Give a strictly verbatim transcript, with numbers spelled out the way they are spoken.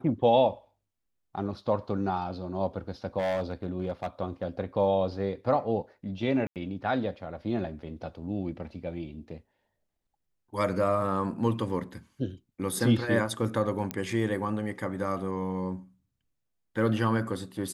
un po' hanno storto il naso, no, per questa cosa, che lui ha fatto anche altre cose, però oh, il genere in Italia, cioè alla fine l'ha inventato lui praticamente. Guarda, molto forte. Mm. L'ho Sì, sempre sì. ascoltato con piacere quando mi è capitato. Però diciamo, ecco, se ti